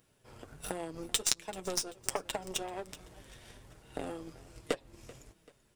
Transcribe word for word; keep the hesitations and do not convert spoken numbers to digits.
um, just kind of as a part-time job. Um, yeah.